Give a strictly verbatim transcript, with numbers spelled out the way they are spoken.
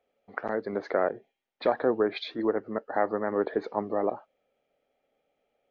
Some clouds in the sky. Jacko wished he would have remembered his umbrella.